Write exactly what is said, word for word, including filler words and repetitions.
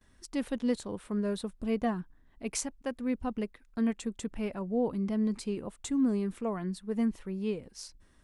differed little from those of Breda, except that the Republic undertook to pay a war indemnity of two million florins within three years.